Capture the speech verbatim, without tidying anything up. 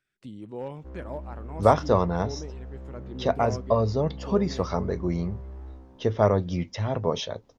وقت آن است که از آزار طوری سخن بگوییم که فراگیرتر باشد.